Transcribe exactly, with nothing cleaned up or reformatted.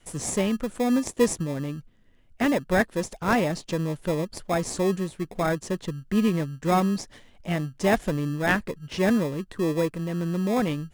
It's the same performance this morning. And at breakfast I asked General Phillips why soldiers required such a beating of drums and deafening racket generally to awaken them in the morning.